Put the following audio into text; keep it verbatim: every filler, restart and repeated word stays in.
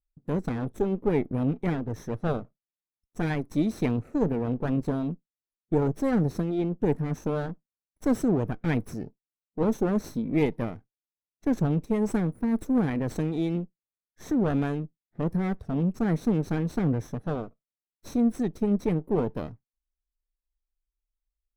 得着尊贵荣耀的时候，在极显赫的荣光中，有这样的声音对他说：这是我的爱子，我所喜悦的。这从天上发出来的声音，是我们和他同在圣山上的时候亲自听见过的。